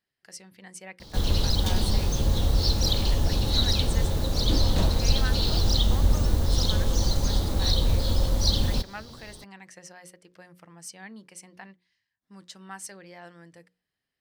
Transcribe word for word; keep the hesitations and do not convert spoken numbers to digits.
educación financiera que tanto falta hace en el país, ¿no? Entonces, ¿qué bancos, cómo podemos sumar esfuerzos para que, para que más mujeres tengan acceso a ese tipo de información y que sientan mucho más seguridad al momento de